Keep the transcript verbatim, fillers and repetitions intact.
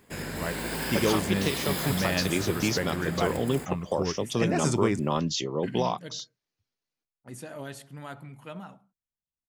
right? He the goes computational in complexities of these methods are only proportional to the number of non-zero blocks. Isso eu acho que não há como correr mal.